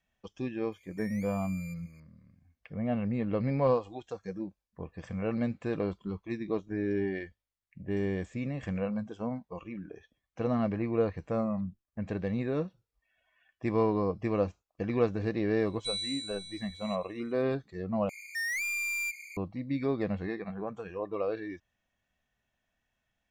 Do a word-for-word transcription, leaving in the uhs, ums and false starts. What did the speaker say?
los tuyos, que tengan, que tengan el mi- los mismos gustos que tú, porque generalmente los, los críticos de, de cine generalmente son horribles. Tratan a películas que están entretenidas, tipo, tipo las películas de serie B o cosas así, les dicen que son horribles, que no valen lo típico, que no sé qué, que no sé cuánto, y luego tú la ves y dices,